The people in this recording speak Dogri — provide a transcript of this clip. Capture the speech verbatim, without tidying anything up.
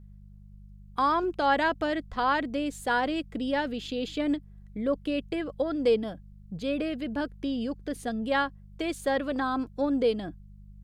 आमतौरा पर थाह्‌र दे सारे क्रियाविशेशण लोकेटिव होंदे न जेह्ड़े विभक्ती युक्त संज्ञा ते सर्वनाम होंदे न।